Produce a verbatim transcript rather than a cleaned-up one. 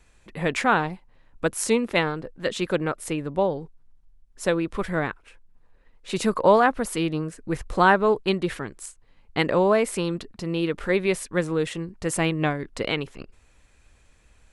her try, but soon found that she could not see the ball. So we put her out. She took all our proceedings with pliable indifference, and always seemed to need a previous resolution to say no to anything.